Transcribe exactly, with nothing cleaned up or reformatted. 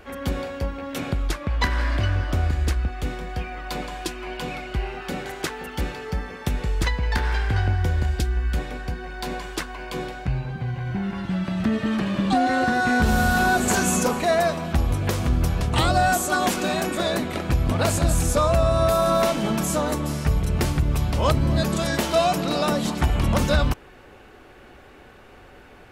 Es ist Sonnenzeit, ungetrübt und leicht und der